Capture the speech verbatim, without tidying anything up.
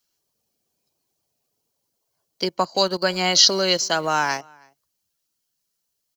ты походу гоняешь лысого